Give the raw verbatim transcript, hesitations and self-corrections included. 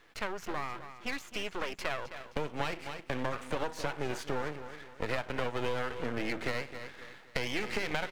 Toe's Law. Here's Steve Leto. Both Mike and Mark Phillips sent me the story. It happened over there in the U K. A U K medical